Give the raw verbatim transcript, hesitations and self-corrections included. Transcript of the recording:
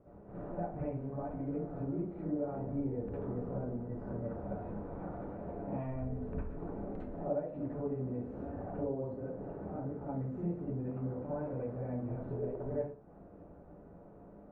That painting might be linked to literary ideas that we're studying this semester. And I've actually put in this clause that I'm, I'm insisting that in your final exam you have to make